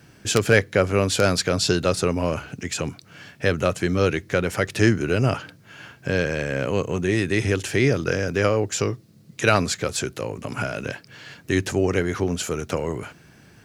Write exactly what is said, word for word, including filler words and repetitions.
så fräcka från svenskans sida så de har liksom hävdat att vi mörkade fakturorna. Eh, och och det, det är helt fel. Det, det har också granskats av de här. Det är ju två revisionsföretag